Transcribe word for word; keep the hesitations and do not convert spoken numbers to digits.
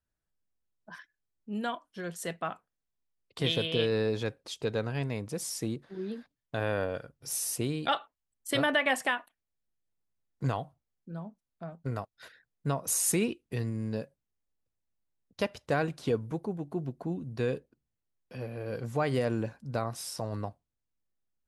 Non, je le sais pas. Ok, je Et te, je, je te donnerai un indice. C'est, oui. euh, c'est, Oh, c'est ah, Madagascar. non, Non. Ah. non, non, c'est une capitale qui a beaucoup, beaucoup, beaucoup de euh, voyelles dans son nom.